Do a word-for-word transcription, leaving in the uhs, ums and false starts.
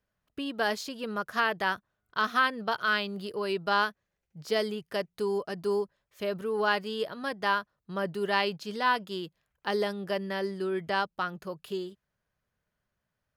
ꯑꯄꯤꯕ ꯑꯁꯤꯒꯤ ꯃꯈꯥꯗ ꯑꯍꯥꯟꯕ ꯑꯥꯏꯟꯒꯤ ꯑꯣꯏꯕ ꯖꯜꯂꯤꯀꯠꯇꯨ ꯑꯗꯨ ꯐꯦꯕ꯭ꯔꯨꯋꯥꯔꯤ ꯑꯃꯗ ꯃꯗꯨꯔꯥꯏ ꯖꯤꯂꯥꯒꯤ ꯑꯂꯪꯒꯅꯜꯂꯨꯔꯗ ꯄꯥꯡꯊꯣꯛꯈꯤ꯫